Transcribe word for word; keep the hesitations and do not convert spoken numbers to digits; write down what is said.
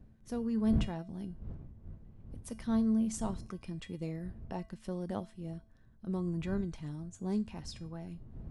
So we went traveling. It's a kindly, softly country there, back of Philadelphia, among the German towns, Lancaster way.